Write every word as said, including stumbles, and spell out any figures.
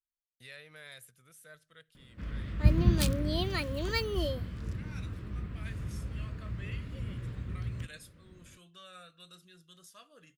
E aí, mestre, tudo certo por aqui, por aí? Mani, mani, mani, mani. Cara, tudo na paz, assim, eu acabei de comprar o ingresso pro show da, de uma das minhas bandas favoritas.